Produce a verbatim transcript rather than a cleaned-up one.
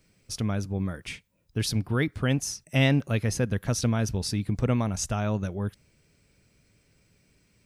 customizable merch. There's some great prints, and like I said, they're customizable, so you can put them on a style that works